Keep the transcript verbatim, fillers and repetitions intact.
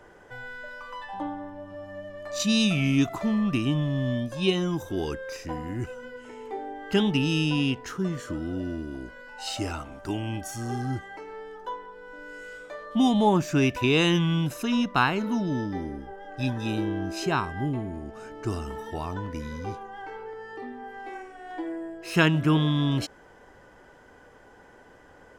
积雨空林烟火迟，蒸梨炊熟向东滋。漠漠水田飞白鹭，阴阴夏木转黄鹂。山中